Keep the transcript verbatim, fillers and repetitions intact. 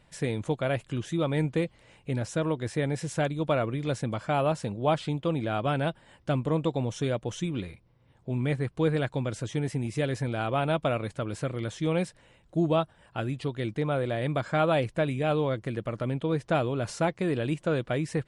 se enfocará exclusivamente en hacer lo que sea necesario para abrir las embajadas en Washington y La Habana tan pronto como sea posible. Un mes después de las conversaciones iniciales en La Habana para restablecer relaciones, Cuba ha dicho que el tema de la embajada está ligado a que el Departamento de Estado la saque de la lista de países